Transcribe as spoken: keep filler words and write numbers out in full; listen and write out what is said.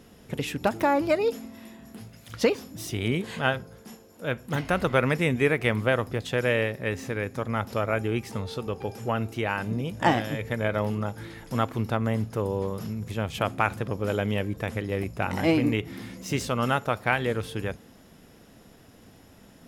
Cresciuto a Cagliari? Sì? Sì, ma, eh, ma intanto permettimi di dire che è un vero piacere essere tornato a Radio X, non so dopo quanti anni, eh. Eh, che era un, un appuntamento che faceva parte proprio della mia vita cagliaritana. Eh. Quindi sì, sono nato a Cagliari, ho studiato